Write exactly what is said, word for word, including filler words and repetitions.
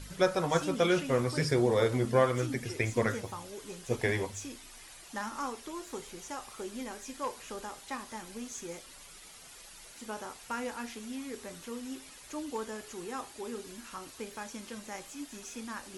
Plátano macho tal vez, pero no estoy seguro. Es muy probablemente que esté incorrecto lo que digo. 南澳多所学校和医疗机构受到炸弹威胁。据报道，八月二十一日，本周一，中国的主要国有银行被发现正在积极吸纳